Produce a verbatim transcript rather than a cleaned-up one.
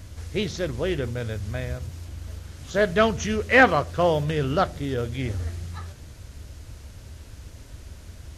He said, wait a minute, man. Said, don't you ever call me lucky again.